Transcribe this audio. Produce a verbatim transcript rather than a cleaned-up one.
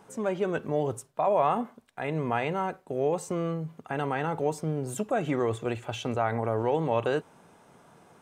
Jetzt sind wir hier mit Moritz Bauer, einem meiner großen, einer meiner großen Superheroes, würde ich fast schon sagen, oder Role Model.